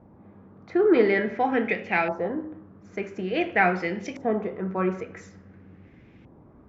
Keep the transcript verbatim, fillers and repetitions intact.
two million four hundred thousand sixty-eight thousand six hundred forty-six